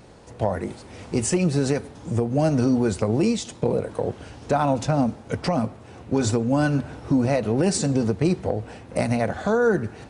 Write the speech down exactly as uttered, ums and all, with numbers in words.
parties. It seems as if the one who was the least political, Donald Trump, Trump was the one who had listened to the people and had heard